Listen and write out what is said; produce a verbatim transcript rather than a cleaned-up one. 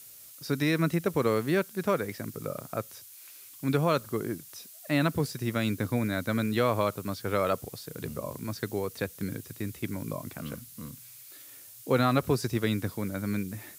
Så det man tittar på då, vi, vi tar det exempel då, att om du har att gå ut, ena positiva intentionen är att ja, men jag har hört att man ska röra på sig och det är bra. Man ska gå trettio minuter till en timme om dagen kanske. Mm. Mm. Och den andra positiva intentionen är att men,